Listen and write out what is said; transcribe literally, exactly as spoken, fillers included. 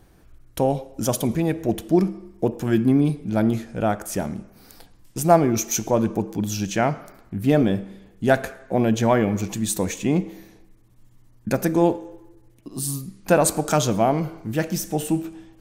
to zastąpienie podpór odpowiednimi dla nich reakcjami. Znamy już przykłady podpór z życia, wiemy, jak one działają w rzeczywistości, dlatego teraz pokażę Wam, w jaki sposób